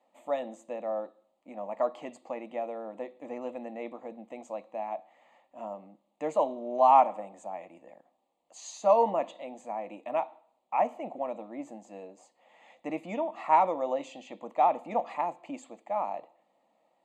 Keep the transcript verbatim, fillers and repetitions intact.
friends that are, you know, like our kids play together, or they, they live in the neighborhood and things like that. Um, there's a lot of anxiety there. So much anxiety. And I, I think one of the reasons is that if you don't have a relationship with God, if you don't have peace with God,